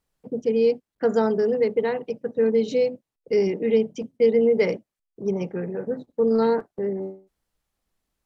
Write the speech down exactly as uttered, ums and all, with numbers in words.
niteliği kazandığını ve birer ekotoloji e, ürettiklerini de yine görüyoruz. Buna e,